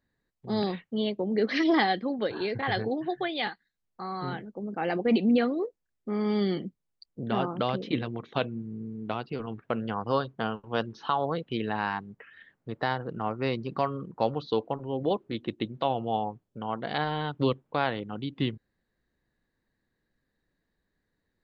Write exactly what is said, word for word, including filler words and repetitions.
Ừm. Ờ, nghe cũng, kiểu, khá là thú vị á, khá là cuốn hút á nha. Ờ, Ừm. nó cũng, gọi là, một cái điểm nhấn. Ừm. Đó Ờ, đó thì chỉ là một phần đó chỉ là một phần nhỏ thôi. Ờ, phần sau ấy thì là người ta vẫn nói về những con có một số con robot vì cái tính tò mò nó đã vượt qua để nó đi tìm